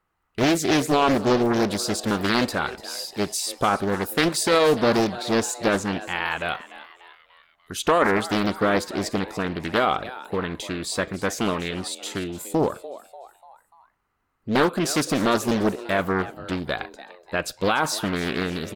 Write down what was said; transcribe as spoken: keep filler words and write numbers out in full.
Is Islam the global religious system of the end times? It's popular to think so, but it just doesn't add up. For starters, the Antichrist is going to claim to be God, according to Second Thessalonians two four. No consistent Muslim would ever do that. That's blasphemy in